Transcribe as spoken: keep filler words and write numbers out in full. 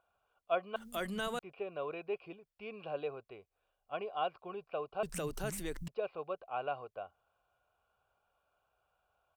आडनावात तिचे नवरे देखील तीन झाले होते आणि आज कोणी चौथा चौथाच व्यक्तीच्या सोबत आला होता.